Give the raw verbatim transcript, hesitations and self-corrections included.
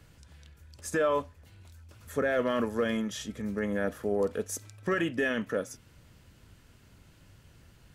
Still, for that amount of range, you can bring that forward. It's pretty damn impressive.